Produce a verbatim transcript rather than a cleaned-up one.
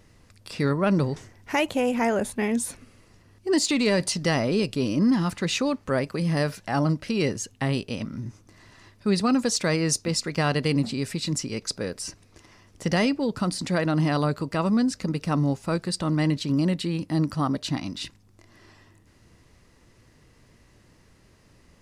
Kira Rundle. Hi, Kay. Hi, listeners. In the studio today, again, after a short break, we have Alan Peers, A M, who is one of Australia's best-regarded energy efficiency experts. Today, we'll concentrate on how local governments can become more focused on managing energy and climate change.